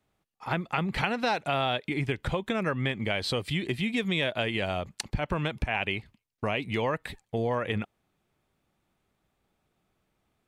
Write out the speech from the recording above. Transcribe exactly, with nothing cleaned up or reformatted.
I'm I'm kind of that uh, either coconut or mint guy. So if you if you give me a, a, a peppermint patty, right, York, or an